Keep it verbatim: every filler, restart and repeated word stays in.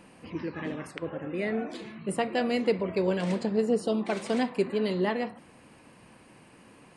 ejemplo para lavar su ropa también. Exactamente, porque bueno, muchas veces son personas que tienen largas